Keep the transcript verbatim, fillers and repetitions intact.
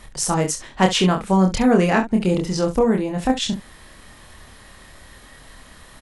Besides, had she not voluntarily abnegated his authority and affection?